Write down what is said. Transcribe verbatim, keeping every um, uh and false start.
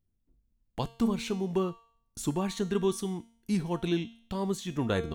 പത്ത് വർഷം മുമ്പ് സുഭാഷ് ചന്ദ്രബോസും ഈ ഹോട്ടലിൽ താമസിച്ചിട്ടുണ്ടായിരുന്നോ?